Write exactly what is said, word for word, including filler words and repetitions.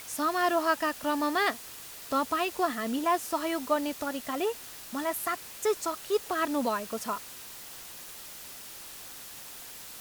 समारोहका क्रममा तपाईँको हामीलाई सहयोग गर्ने तरिकाले मलाई साँच्चै चकित पार्नुभएको छ।